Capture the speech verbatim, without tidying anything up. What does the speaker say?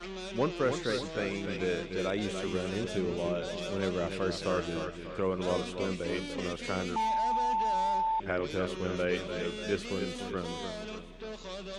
One frustrating thing that, that I used to run into a lot whenever I first started throwing a lot of swim baits, when I was trying to paddle tail swim bait, you know, this one's from